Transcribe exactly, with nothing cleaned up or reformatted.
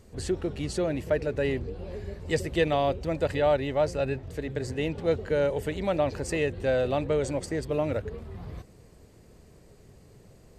Besoek ook hierso en die feit dat hy eerste keer na twintig jaar hier was, dat dit vir die president ook, uh, of vir iemand dan gesê het, uh, landbou is nog steeds belangrik.